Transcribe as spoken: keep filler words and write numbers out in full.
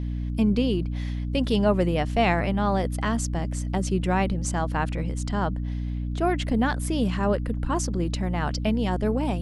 Indeed, thinking over the affair in all its aspects as he dried himself after his tub, George could not see how it could possibly turn out any other way.